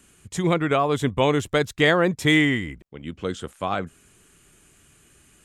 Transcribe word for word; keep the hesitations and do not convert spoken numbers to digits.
two hundred dollars in bonus bets guaranteed when you place a five